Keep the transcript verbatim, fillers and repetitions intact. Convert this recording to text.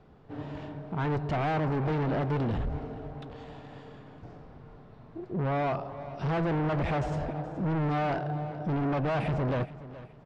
عن التعارض بين الأدلة. وهذا المبحث مما من المباحث التي